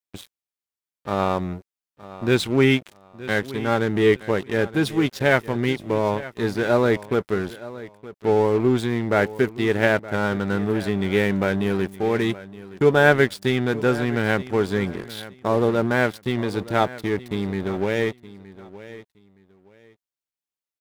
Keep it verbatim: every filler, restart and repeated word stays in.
Um, this week, actually not N B A quite yet, this week's half a meatball is the L A Clippers for losing by fifty at halftime and then losing the game by nearly forty to a Mavericks team that doesn't even have Porzingis. Although the Mavs team is a top-tier team either way.